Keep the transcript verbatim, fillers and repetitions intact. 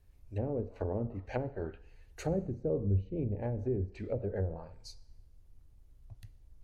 Now as Ferranti Packard tried to sell the machine as is to other airlines.